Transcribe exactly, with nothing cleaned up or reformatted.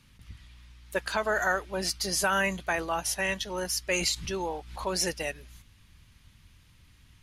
The cover art was designed by Los Angeles-based duo Koziden.